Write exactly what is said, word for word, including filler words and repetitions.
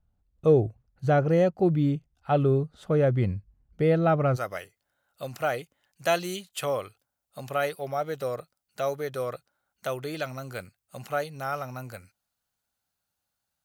औ जाग्राया कबि आलु सयाबिन बे लाब्रा जाबाय ओमफ्राय दालि झल ओमफ्राय अमा बेदर दाउ बेदर दाउदै लांनांगोन ओमफ्राय ना लांनांगोन।